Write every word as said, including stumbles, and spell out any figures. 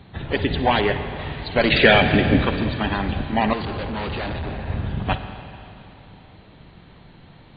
If it's wire, it's very sharp and it can cut into my hand. Mono's a bit more gentle.